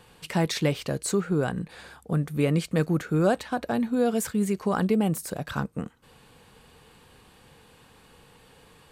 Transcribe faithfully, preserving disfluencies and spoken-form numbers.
schlechter zu hören. Und wer nicht mehr gut hört, hat ein höheres Risiko, an Demenz zu erkranken.